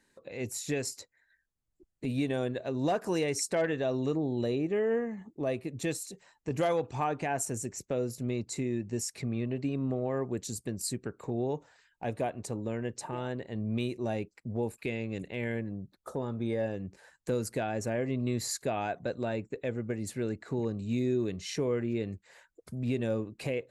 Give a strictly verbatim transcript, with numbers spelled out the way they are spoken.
It's just, you know, and luckily I started a little later. Like, just the Drywall podcast has exposed me to this community more, which has been super cool. I've gotten to learn a ton and meet like Wolfgang and Aaron and Columbia and those guys. I already knew Scott, but like everybody's really cool, and you and Shorty and, you know, Kay,